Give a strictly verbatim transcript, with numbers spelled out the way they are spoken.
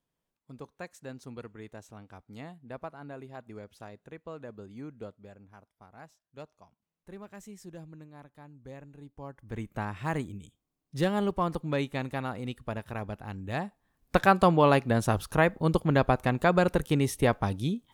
Untuk teks dan sumber berita selengkapnya dapat Anda lihat di website w w w dot bernhard faras dot com. Terima kasih sudah mendengarkan Bern Report berita hari ini. Jangan lupa untuk membagikan kanal ini kepada kerabat Anda, tekan tombol like dan subscribe untuk mendapatkan kabar terkini setiap pagi,